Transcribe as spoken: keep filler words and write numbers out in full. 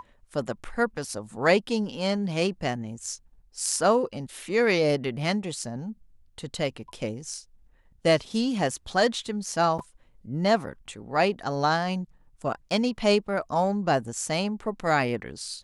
for the purpose of raking in halfpennies. So infuriated Henderson, to take a case, that he has pledged himself never to write a line for any paper owned by the same proprietors.